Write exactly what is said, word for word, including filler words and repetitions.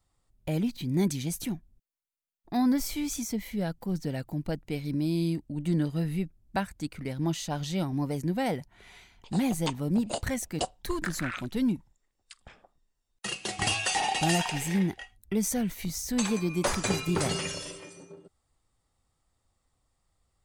Elle eut une indigestion. On ne sut si ce fut à cause de la compote périmée ou d'une revue particulièrement chargée en mauvaises nouvelles, mais elle vomit presque tout de son contenu. Dans la cuisine, le sol fut souillé de détritus divers.